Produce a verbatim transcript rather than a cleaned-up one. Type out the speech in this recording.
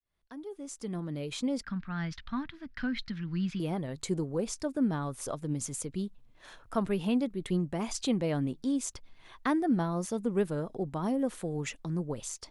Under this denomination is comprised part of the coast of Louisiana to the west of the mouths of the Mississippi, comprehended between Bastion Bay on the east and the mouths of the river or Bayou Laforge on the west.